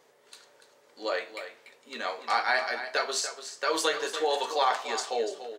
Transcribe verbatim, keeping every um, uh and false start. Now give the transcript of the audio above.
like, like you know, I, I, I that was that was that was like the twelve o'clockiest hole.